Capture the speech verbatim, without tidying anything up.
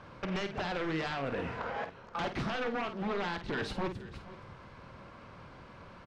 make that a reality. I kind of want real actors with